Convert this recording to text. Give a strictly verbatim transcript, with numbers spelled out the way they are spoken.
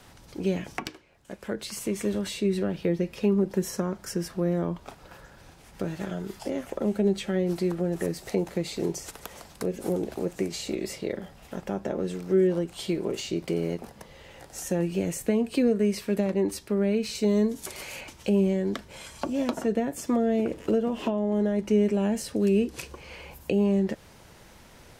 yeah, I purchased these little shoes right here. They came with the socks as well. But um, yeah, I'm gonna try and do one of those pin cushions with one, with these shoes here. I thought that was really cute what she did. So yes, thank you Elise for that inspiration. And yeah, so that's my little haul one I did last week. And